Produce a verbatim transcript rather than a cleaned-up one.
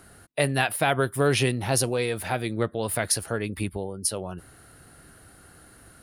And that fabric version has a way of having ripple effects of hurting people and so on.